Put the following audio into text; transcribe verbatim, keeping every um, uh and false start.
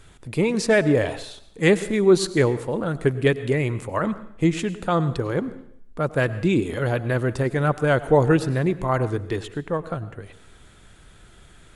The king said yes, if he was skillful and could get game for him, he should come to him, but that deer had never taken up their quarters in any part of the district or country.